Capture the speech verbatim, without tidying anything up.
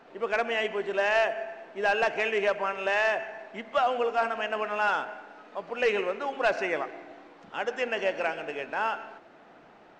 இப்போ கடமை ஆகி போச்சுல, இது அல்லாஹ் கேள்வி கேட்பான்ல. இப்போ அவங்களுக்காக நம்ம என்ன பண்ணலாம், பிள்ளைகள் வந்து உம்ரா செய்யலாம். அடுத்து என்ன கேட்குறாங்கன்னு கேட்டால்,